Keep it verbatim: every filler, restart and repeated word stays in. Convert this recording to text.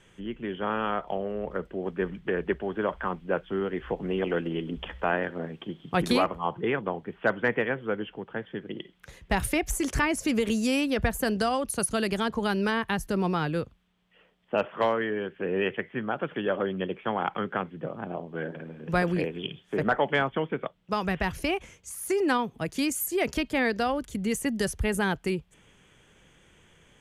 que les gens ont pour dé- déposer leur candidature et fournir là, les, les critères qu'ils qui, okay. qui doivent remplir. Donc, si ça vous intéresse, vous avez jusqu'au treize février. Parfait. Puis si le treize février, il n'y a personne d'autre, ce sera le grand couronnement à ce moment-là. Ça sera, c'est, effectivement, parce qu'il y aura une élection à un candidat. Alors, euh, ben oui. Serait, c'est, fait... ma compréhension, c'est ça. Bon, ben parfait. Sinon, OK, s'il y a quelqu'un d'autre qui décide de se présenter,